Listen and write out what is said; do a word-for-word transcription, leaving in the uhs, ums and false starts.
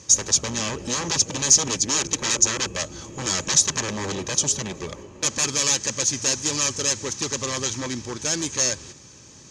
L'estat espanyol hi ha un dels primers híbrids bioarticulats a Europa, una aposta per la mobilitat sostenible. A part de la capacitat, hi ha una altra qüestió que per nosaltres és molt important i que